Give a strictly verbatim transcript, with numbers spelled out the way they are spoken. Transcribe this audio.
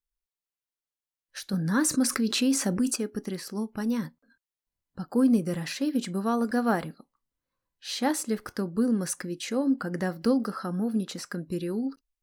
Что нас, москвичей, событие потрясло, понятно. Покойный Дорошевич бывало говаривал: «Счастлив, кто был москвичом, когда в долгохамовническом переулке